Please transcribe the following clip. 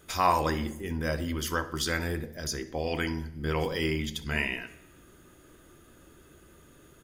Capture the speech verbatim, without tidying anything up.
Holly in that he was represented as a balding, middle-aged man.